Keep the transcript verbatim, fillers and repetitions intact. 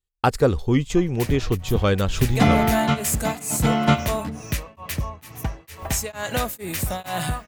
আজকাল হইচই মোটে সহ্য হয় না সুধীর বাবু।